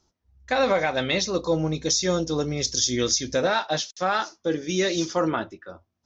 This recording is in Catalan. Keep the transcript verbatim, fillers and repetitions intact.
Cada vegada més la comunicació entre l'administració i el ciutadà es fa per via informàtica.